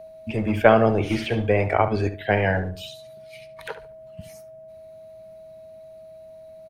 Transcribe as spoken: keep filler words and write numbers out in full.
It can be found on the eastern bank opposite Cairns.